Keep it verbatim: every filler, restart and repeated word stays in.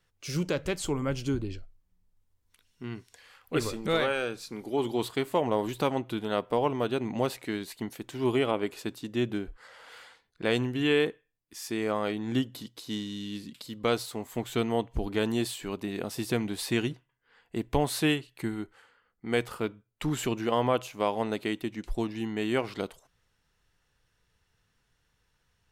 tu joues ta tête sur le match deux déjà. Mmh. Ouais, c'est, voilà. une vraie, ouais. c'est une grosse, grosse réforme. Là, juste avant de te donner la parole, Madiane, moi, ce, que, ce qui me fait toujours rire avec cette idée de la N B A, c'est un, une ligue qui, qui, qui base son fonctionnement pour gagner sur des, un système de série. Et penser que mettre tout sur du un match va rendre la qualité du produit meilleure, je la trouve